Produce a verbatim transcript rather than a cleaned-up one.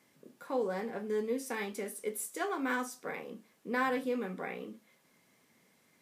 colon, of the New Scientist, it's still a mouse brain, not a human brain.